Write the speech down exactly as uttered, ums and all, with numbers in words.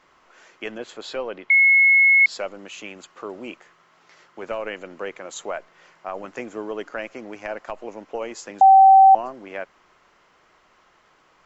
In this facility, seven machines per week without even breaking a sweat. Uh, when things were really cranking, we had a couple of employees, things were long, we had